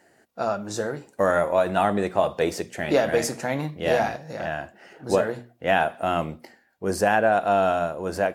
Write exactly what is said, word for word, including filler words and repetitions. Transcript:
Uh, Missouri. Or well, in the Army they call it basic training. Yeah, right? basic training. Yeah, yeah. yeah. yeah. Missouri. What, yeah. Um, was that a uh, was that